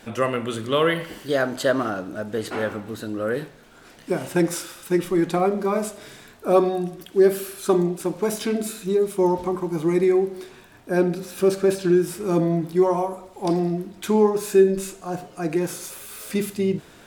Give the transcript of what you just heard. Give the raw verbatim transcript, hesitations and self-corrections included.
I'm drummer in Booze and Glory. Yeah, I'm Cema, a bass player for Booze and Glory. Yeah, thanks thanks for your time, guys. Um, we have some, some questions here for Punk Rockers Radio. And the first question is, um, you are on tour since, I, I guess, fifty.